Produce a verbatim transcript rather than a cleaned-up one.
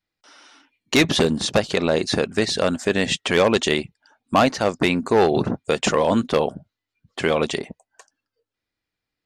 Gibson speculates that this unfinished trilogy might have been called the Toronto Trilogy.